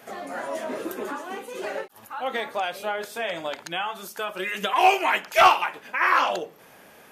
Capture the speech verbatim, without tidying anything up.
Okay, class, so I was saying, like, nouns and stuff, and oh my god! Ow!